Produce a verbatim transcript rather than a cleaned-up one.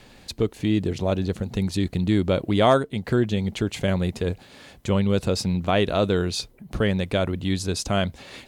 Facebook feed. There's a lot of different things you can do, but we are encouraging a church family to join with us and invite others, praying that God would use this time.